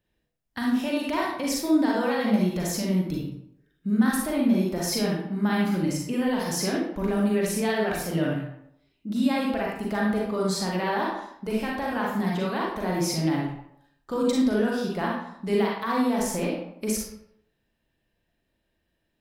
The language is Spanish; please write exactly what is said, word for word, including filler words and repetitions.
Angélica es fundadora de Meditación en Ti, máster en meditación, mindfulness y relajación por la Universidad de Barcelona, guía y practicante consagrada de Hatha Rajna Yoga tradicional, coach ontológica de la A I A C, es